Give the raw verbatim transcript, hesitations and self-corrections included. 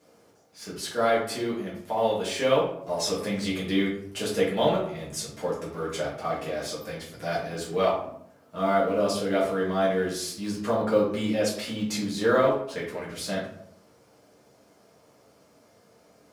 subscribe to, and follow the show. Also, things you can do, just take a moment and support the Bird Chat podcast. So thanks for that as well. All right, what else do we got for reminders? Use the promo code B S P twenty, save twenty percent.